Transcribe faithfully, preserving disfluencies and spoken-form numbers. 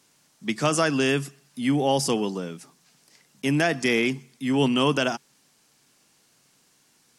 Because I live, you also will live. In that day, you will know that I